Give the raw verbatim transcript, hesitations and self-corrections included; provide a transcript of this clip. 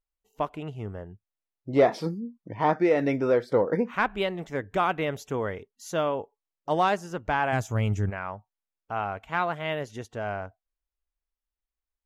fucking human. Yes. Happy ending to their story. Happy ending to their goddamn story. So, Eliza's a badass ranger now. Uh, Callahan is just a